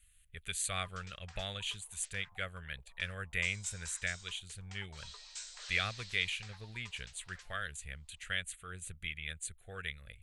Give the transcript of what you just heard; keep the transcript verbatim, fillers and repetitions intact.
If the sovereign abolishes the state government and ordains and establishes a new one, the obligation of allegiance requires him to transfer his obedience accordingly.